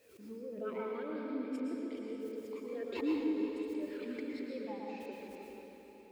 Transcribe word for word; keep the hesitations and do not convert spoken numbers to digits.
So war er lange Mitglied des Kuratoriums der Friedrich-Ebert-Stiftung.